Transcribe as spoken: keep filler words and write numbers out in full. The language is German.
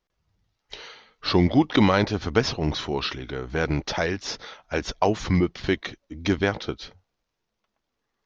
Schon gut gemeinte Verbesserungsvorschläge werden teils als aufmüpfig gewertet.